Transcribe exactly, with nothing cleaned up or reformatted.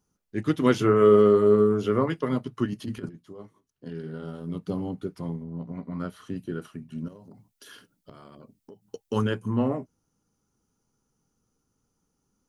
Écoute, moi, je, j'avais envie de parler un peu de politique avec toi, et euh, notamment peut-être en, en- en Afrique et l'Afrique du Nord. Euh, Honnêtement,